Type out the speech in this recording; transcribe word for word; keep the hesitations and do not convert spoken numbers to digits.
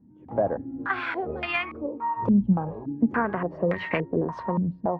Better. I hurt my ankle. Dear John, it's hard to have so much faith in us from yourself.